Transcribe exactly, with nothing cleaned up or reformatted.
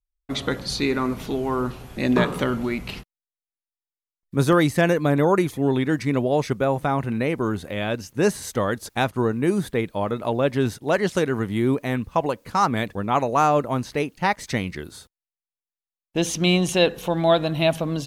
I expect to see it on the floor in that third week. Missouri Senate Minority Floor Leader Gina Walsh of Bellefontaine Neighbors adds this starts after a new state audit alleges legislative review and public comment were not allowed on state tax changes. This means that for more than half of